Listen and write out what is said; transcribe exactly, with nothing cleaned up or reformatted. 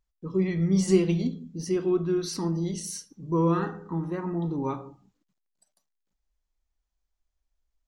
Rue Misery, zéro deux, cent dix Bohain-en-Vermandois